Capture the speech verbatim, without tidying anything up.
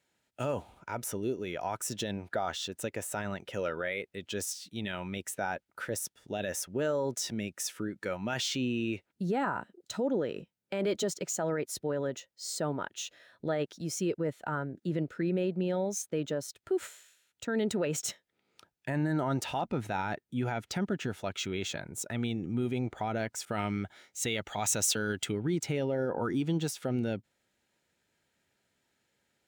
Oh, absolutely. Oxygen, gosh, it's like a silent killer, right? It just, you know, makes that crisp lettuce wilt, makes fruit go mushy. Yeah, totally. And it just accelerates spoilage so much. Like you see it with um, even pre-made meals, they just poof, turn into waste. And then on top of that, you have temperature fluctuations. I mean, moving products from, say, a processor to a retailer, or even just from the